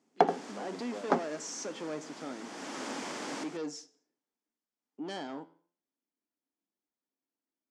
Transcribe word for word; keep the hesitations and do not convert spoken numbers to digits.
But I do feel like that's such a waste of time. Because now,